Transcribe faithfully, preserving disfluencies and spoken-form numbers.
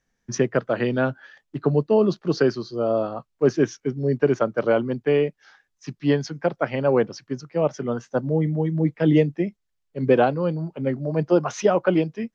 de Cartagena y como todos los procesos, uh, pues es, es muy interesante. Realmente, si pienso en Cartagena, bueno, si pienso que Barcelona está muy, muy, muy caliente en verano, en, un, en algún momento demasiado caliente,